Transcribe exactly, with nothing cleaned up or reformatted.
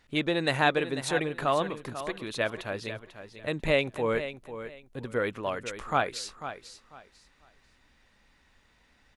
He had been in the habit of inserting a column of conspicuous advertising and paying for it at a very large price.